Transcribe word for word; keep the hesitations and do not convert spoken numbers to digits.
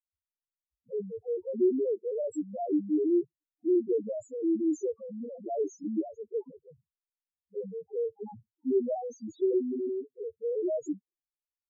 Ọmọ ọ̀gá ilé ẹ̀kọ́ láti gba ibi owó ní ìjọba sọ ilé iṣẹ́ kan ní àláì sí àsopọ̀ kankan. Ọmọ kọ̀ọ̀kan ló bá ń ṣiṣẹ́ ilé ẹ̀kọ́ láti